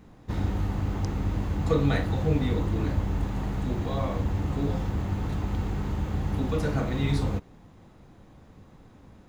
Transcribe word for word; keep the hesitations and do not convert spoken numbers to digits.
คนใหม่ก็คงดีกว่ากูแหละกูก็กูกูก็จะทำให้ดีที่สุด